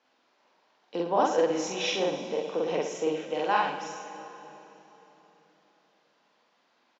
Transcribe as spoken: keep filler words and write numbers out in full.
It was a decision that could have saved their lives.